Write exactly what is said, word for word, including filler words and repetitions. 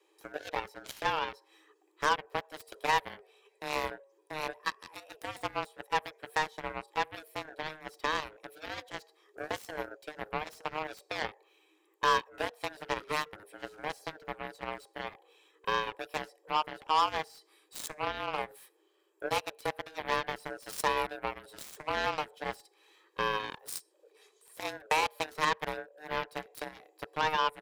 to lead us and show us how to put this together. And, and I, it goes almost with every profession, almost everything during this time. If you're just listening to the voice of the Holy Spirit, uh, good things are going to happen if you're just listening to the voice of the Holy Spirit. Uh, because while there's all this swirl of negativity around us in society, while there's a swirl of just uh, thing, bad things happening, you know, to, to, to play off